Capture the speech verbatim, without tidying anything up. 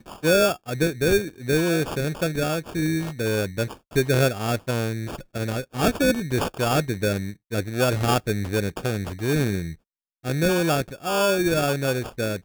the, the, the, there were Samsung Galaxies, the bunch that had iPhones, and I, I sort of described to them, like, what happens when it turns green. And they were like, oh, yeah, I noticed that,